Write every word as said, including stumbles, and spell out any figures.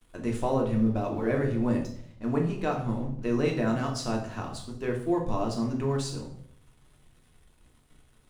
They followed him about wherever he went, and when he got home, they lay down outside the house with their forepaws on the door sill.